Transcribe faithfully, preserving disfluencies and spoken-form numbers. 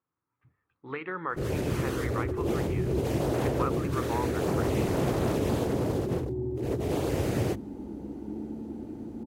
Later Martini Henry rifles were used, and Webley revolvers were used.